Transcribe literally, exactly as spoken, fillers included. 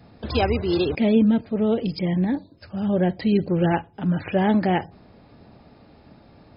ya bibiri kaye impapuro ijana twahora tuyigura amafaranga